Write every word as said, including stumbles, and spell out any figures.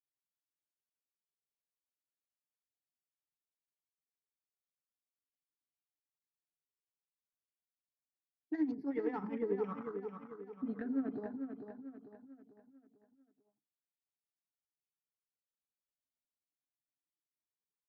那你做有氧还是有氧？哪个饿多？饿多？饿多？饿多？